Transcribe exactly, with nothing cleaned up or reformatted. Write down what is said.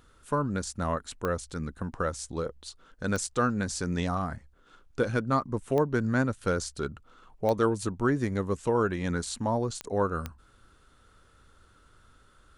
firmness now expressed in the compressed lips, and a sternness in the eye that had not before been manifested, while there was a breathing of authority in his smallest order.